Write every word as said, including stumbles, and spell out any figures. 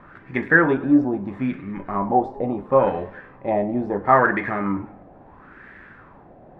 he can fairly easily defeat uh, most any foe and use their power to become